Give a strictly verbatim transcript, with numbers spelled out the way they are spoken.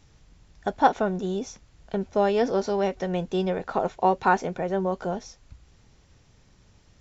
apart from these employers also will have to maintain a record of all past and present workers